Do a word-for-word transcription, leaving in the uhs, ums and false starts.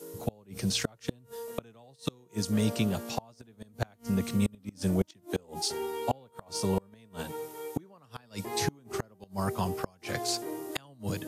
quality construction, but it also is making a positive impact in the communities in which it builds all across the Lower Mainland. We want to highlight two incredible Marcom projects. Elmwood,